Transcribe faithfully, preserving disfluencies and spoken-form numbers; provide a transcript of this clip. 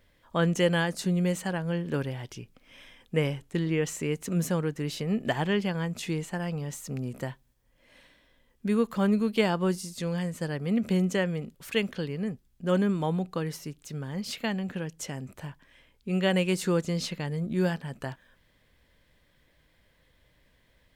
언제나 주님의 사랑을 노래하리. 네, 들리어스의 음성으로 들으신 나를 향한 주의 사랑이었습니다. 미국 건국의 아버지 중 한 사람인 벤자민 프랭클린은 너는 머뭇거릴 수 있지만 시간은 그렇지 않다. 인간에게 주어진 시간은 유한하다.